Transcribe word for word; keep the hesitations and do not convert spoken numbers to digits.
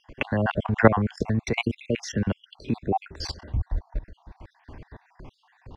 uh, drums and dedication of keyboards.